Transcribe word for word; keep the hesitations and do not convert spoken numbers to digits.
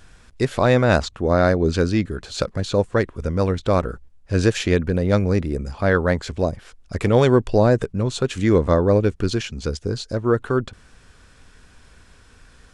If I am asked why I was as eager to set myself right with a miller's daughter, as if she had been a young lady in the higher ranks of life, I can only reply that no such view of our relative positions as this ever occurred to me.